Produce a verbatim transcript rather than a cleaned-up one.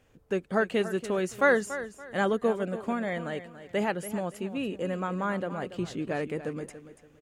the her kids the toys first, and I look over in the corner and like they had a small T V, and in my mind I'm like, Keisha, you gotta get them a T V.